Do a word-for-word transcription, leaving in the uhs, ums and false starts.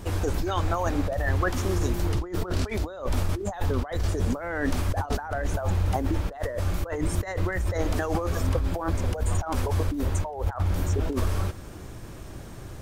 because we don't know any better, and we're choosing. We, we're free will. We have the right to learn about ourselves and be better. But instead, we're saying, no, we'll just conform to what's telling what we're being told how we should be.